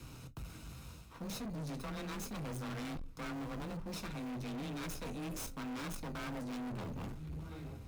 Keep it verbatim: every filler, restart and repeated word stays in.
هوش دیجیتال نسل هزاره در مقابل هوش هیجانی نسل ایکس و نسل بعد از جنگ دوم